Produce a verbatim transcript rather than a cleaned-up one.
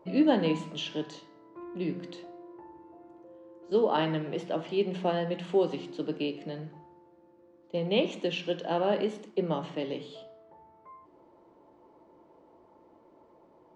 im übernächsten Schritt lügt. So einem ist auf jeden Fall mit Vorsicht zu begegnen. Der nächste Schritt aber ist immer fällig.